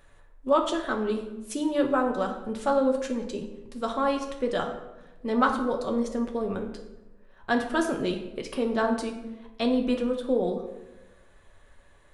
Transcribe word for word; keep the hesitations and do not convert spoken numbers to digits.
Roger Hamley, Senior Wrangler and Fellow of Trinity, to the highest bidder, no matter what honest employment, and presently it came down to any bidder at all.